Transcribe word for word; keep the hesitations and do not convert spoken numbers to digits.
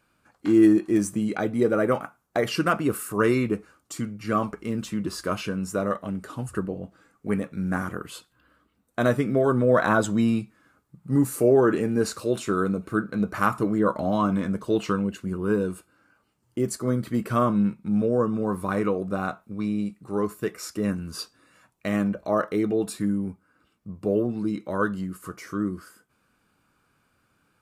is, is the idea that I don't, I should not be afraid to jump into discussions that are uncomfortable when it matters. And I think more and more as we move forward in this culture and the in the path that we are on in the culture in which we live, it's going to become more and more vital that we grow thick skins and are able to boldly argue for truth